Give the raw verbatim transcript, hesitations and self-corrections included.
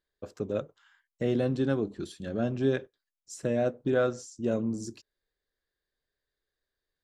haftada eğlencene bakıyorsun ya. Bence seyahat biraz yalnızlık